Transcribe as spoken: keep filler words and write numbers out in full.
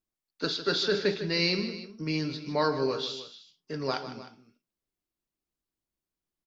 The specific name means marvelous in Latin.